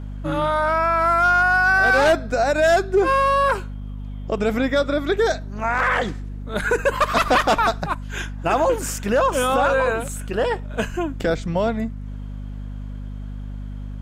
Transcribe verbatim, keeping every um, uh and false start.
Jeg er redd, jeg er redd. Han treffer ikke, han treffer ikke. Nei. Det er vanskelig, ass. Det er vanskelig. Cash money.